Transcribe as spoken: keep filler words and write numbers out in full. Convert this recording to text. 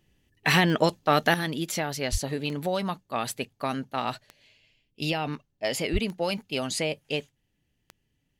Hän ottaa tähän itse asiassa hyvin voimakkaasti kantaa ja se ydinpointti on se, että